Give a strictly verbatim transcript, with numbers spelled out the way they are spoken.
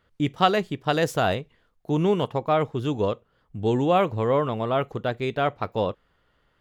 ইফালে সিফালে চাই কোনো নথকাৰ সুযোগত বৰুৱাৰ ঘৰৰ নঙলাৰ খুঁটাকেইটাৰ ফাঁকত